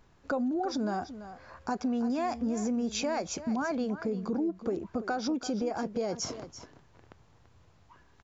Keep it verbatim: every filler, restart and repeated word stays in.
Можно от меня не замечать маленькой группой «Покажу тебе опять».